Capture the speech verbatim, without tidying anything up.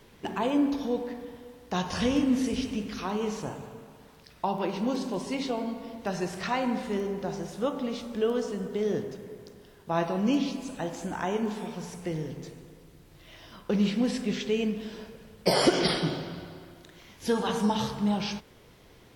Den Eindruck, da drehen sich die Kreise. Aber ich muss versichern, das ist kein Film, das ist wirklich bloß ein Bild. Weiter nichts als ein einfaches Bild. Und ich muss gestehen, sowas macht mir Spaß.